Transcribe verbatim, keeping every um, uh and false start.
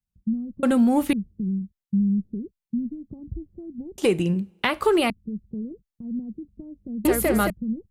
নয় কোনো মুভি নিজের কণ্ঠস্বর বদলে দিন। এখনই অ্যাক্সেস করুন আর ম্যাজিক ফর সার্ভিসের মাধ্যমে